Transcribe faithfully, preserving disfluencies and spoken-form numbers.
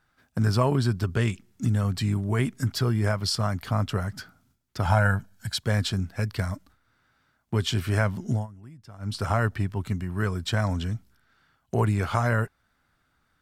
And there's always a debate, you know, do you wait until you have a signed contract to hire expansion headcount, which if you have long lead times to hire people can be really challenging, or do you hire